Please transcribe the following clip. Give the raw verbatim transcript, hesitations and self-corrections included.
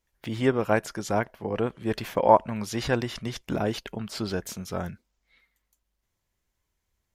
Wie hier bereits gesagt wurde, wird die Verordnung sicherlich nicht leicht umzusetzen sein.